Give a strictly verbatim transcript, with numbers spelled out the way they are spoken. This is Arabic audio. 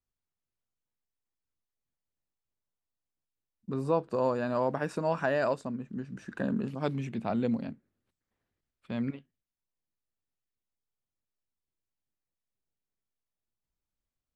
بالظبط اه، يعني هو بحس ان هو حياة اصلا، مش مش مش كان- مش الواحد مش بيتعلمه يعني. فاهمني؟